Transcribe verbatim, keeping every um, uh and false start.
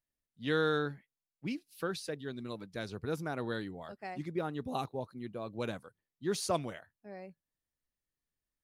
you're, we first said you're in the middle of a desert, but it doesn't matter where you are. Okay. You could be on your block, walking your dog, whatever. You're somewhere. All right.